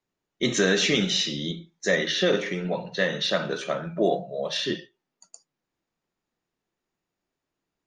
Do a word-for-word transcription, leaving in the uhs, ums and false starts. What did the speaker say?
一则讯息在社群网站上的传播模式